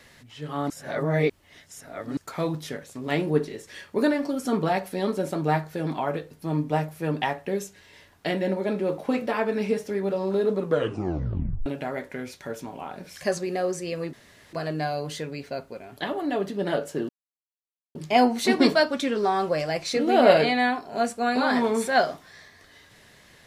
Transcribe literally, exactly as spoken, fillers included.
genres, right? Certain cultures, languages. We're going to include some black films and some black film art from black film actors. And then we're going to do a quick dive into history with a little bit of background on the director's personal lives. Because we nosy and we want to know, should we fuck with them? I want to know what you've been up to. And should we fuck with you the long way? Like, should Look, we, you know, what's going on? Mm-hmm. So,